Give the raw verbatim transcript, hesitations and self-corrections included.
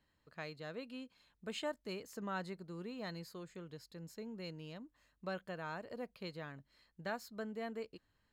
ਵਿਖਾਈ ਜਾਵੇਗੀ, ਬਸ਼ਰਤੇ ਸਮਾਜਿਕ ਦੂਰੀ ਯਾਨੀ ਸੋਸ਼ਲ ਡਿਸਟੈਂਸਿੰਗ ਦੇ ਨਿਯਮ ਬਰਕਰਾਰ ਰੱਖੇ ਜਾਣ। ਦਸ ਬੰਦਿਆਂ ਦੇ